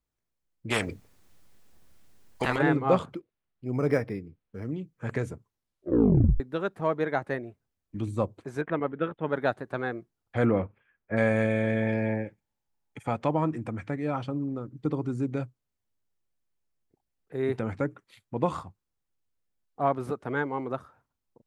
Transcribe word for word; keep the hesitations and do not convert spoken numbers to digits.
جامد. قوم مقلل تمام اه. الضغط، يقوم راجع تاني، فاهمني؟ هكذا. بيتضغط هو بيرجع تاني. بالظبط. الزيت لما بيتضغط هو بيرجع تاني. تمام. حلوة. آه فطبعا انت محتاج ايه عشان تضغط الزيت ده؟ انت ايه. محتاج مضخة. اه بالظبط. تمام اه مضخ.